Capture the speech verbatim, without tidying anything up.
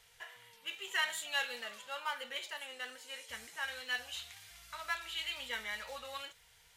Ve bir tane sünger göndermiş. Normalde beş tane göndermesi gereken bir tane göndermiş. Ama ben bir şey demeyeceğim yani. O da onun